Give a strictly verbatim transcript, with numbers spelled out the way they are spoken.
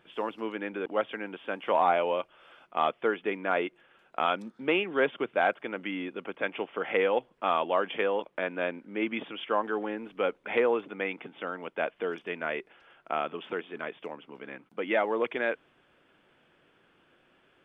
The storm's moving into the western into central Iowa uh, Thursday night. Um, main risk with that's going to be the potential for hail, uh, large hail, and then maybe some stronger winds, but hail is the main concern with that Thursday night, uh, those Thursday night storms moving in. But yeah, we're looking at